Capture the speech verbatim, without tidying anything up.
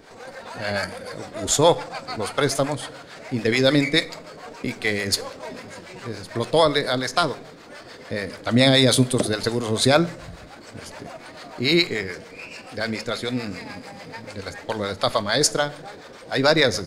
eh, usó los préstamos indebidamente y que es, explotó al, al Estado. Eh, también hay asuntos del Seguro Social este, y eh, de administración de la, por la estafa maestra. Hay varias